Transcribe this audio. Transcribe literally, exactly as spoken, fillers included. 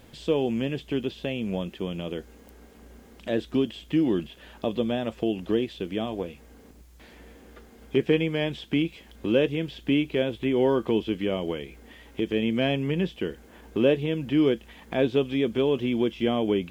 So minister the same one to another, as good stewards of the manifold grace of Yahweh. If any man speak, let him speak as the oracles of Yahweh. If any man minister, let him do it as of the ability which Yahweh